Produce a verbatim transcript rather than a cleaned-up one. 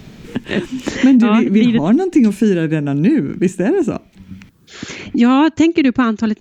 Men du, ja, vi, vi har någonting att fira redan nu, visst är det så? Ja, tänker du på antalet